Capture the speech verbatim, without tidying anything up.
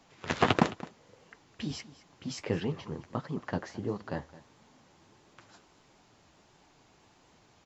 Пись, писька женщины пахнет как селедка.